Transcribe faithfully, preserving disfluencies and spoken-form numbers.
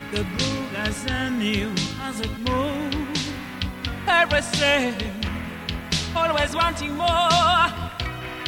Kebukazaniu azekmo. I was saying, always wanting more.